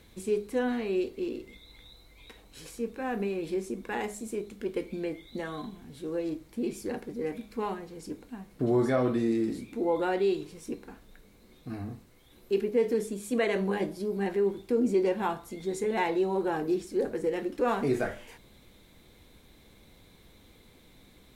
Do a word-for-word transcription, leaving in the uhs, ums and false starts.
C'était, et, et, je ne sais pas, mais je ne sais pas si c'était peut-être maintenant. J'aurais été sur la place de la Victoire, je ne sais pas. Pour regarder Pour regarder, je ne sais pas. Mm-hmm. Et peut-être aussi, si Mme Boisdieu m'avait autorisé de partir, je serais allée regarder sur la place de la Victoire. Exact.